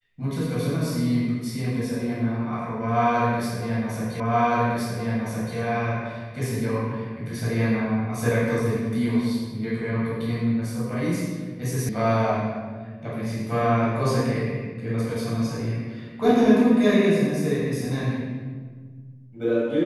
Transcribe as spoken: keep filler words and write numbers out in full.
Muchas personas sí, sí empezarían a, a robar, empezarían a saquear, empezarían a saquear, qué sé yo, empezarían a, hacer actos delictivos. Yo creo que aquí en nuestro país esa es la, la principal cosa que, que las personas harían. Cuéntame tú, ¿qué harías en ese escenario? Verás, yo